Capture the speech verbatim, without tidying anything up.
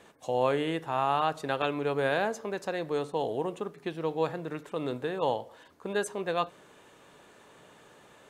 거의 다 지나갈 무렵에 상대 차량이 보여서 오른쪽으로 비켜주려고 핸들을 틀었는데요. 근데 상대가